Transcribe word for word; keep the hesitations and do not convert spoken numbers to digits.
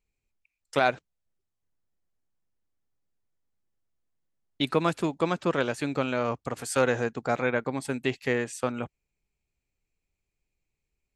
Claro. ¿Y cómo es tu, cómo es tu relación con los profesores de tu carrera? ¿Cómo sentís que son los...